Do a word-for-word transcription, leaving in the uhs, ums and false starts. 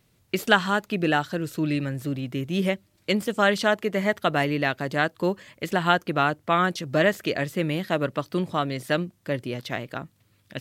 इस्लाहात की बिलाखिर उसूली मंजूरी दे दी है। इन सिफारिशात के तहत कबायली इलाक़ाजात को इस्लाहात के बाद पाँच बरस के अरसे में खैबर पख्तूनख्वा में ज़म कर दिया जाएगा।